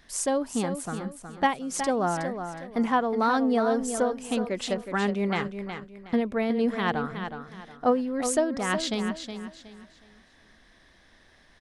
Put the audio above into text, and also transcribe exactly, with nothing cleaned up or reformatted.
so handsome that you still are, and had a long yellow silk handkerchief round your neck, and a brand new hat on. Oh, you were so dashing.